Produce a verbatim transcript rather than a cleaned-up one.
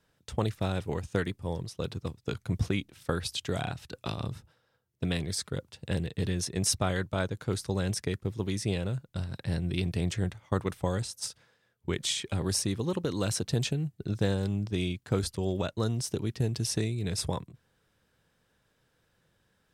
twenty-five or thirty poems led to the, the complete first draft of the manuscript, and it is inspired by the coastal landscape of Louisiana uh, and the endangered hardwood forests, which uh, receive a little bit less attention than the coastal wetlands that we tend to see, you know, swamp.